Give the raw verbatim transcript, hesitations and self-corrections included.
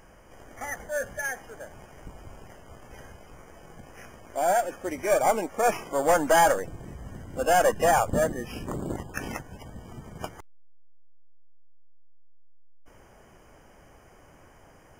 Our first accident. Well, that was pretty good. I'm impressed for one battery. Without a doubt, that is...